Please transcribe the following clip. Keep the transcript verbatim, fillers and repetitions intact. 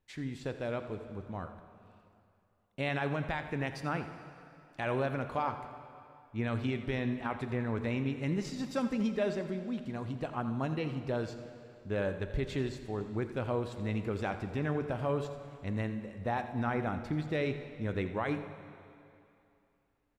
Sure you set that up with, with Mark. And I went back the next night at eleven o'clock. You know, he had been out to dinner with Amy, and this is something he does every week. You know, he on Monday he does the the pitches for with the host, and then he goes out to dinner with the host, and then that night on Tuesday, you know, they write